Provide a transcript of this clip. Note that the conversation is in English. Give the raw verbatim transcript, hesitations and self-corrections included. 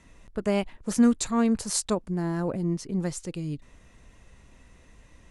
But there was no time to stop now and investigate.